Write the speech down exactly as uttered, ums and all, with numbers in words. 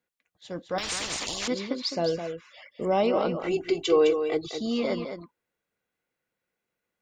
Surprisingly himself, Ryo agreed to join, and he and